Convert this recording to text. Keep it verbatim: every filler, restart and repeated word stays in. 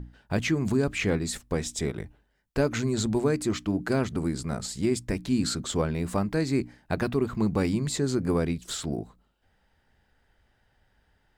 о чем вы общались в постели. Также не забывайте, что у каждого из нас есть такие сексуальные фантазии, о которых мы боимся заговорить вслух.